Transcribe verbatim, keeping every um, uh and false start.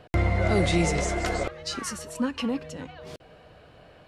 Oh, Jesus. Jesus, it's not connecting.